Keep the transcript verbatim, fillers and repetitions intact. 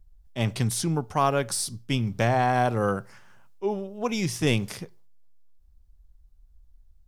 and consumer products being bad, or what do you think?